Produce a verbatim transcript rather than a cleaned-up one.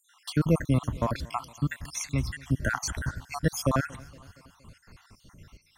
Chiudermi la porta, mettersimi in tasca, le sue.